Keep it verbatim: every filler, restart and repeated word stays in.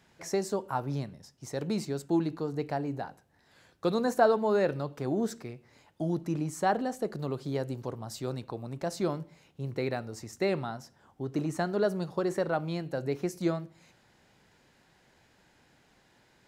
acceso a bienes y servicios públicos de calidad, con un Estado moderno que busque utilizar las tecnologías de información y comunicación, integrando sistemas, utilizando las mejores herramientas de gestión